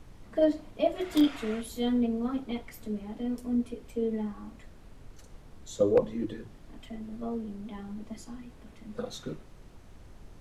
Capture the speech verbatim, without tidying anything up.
Because if a teacher is standing right next to me, I don't want it too loud. So what do you do? I turn the volume down with the side button. That's good.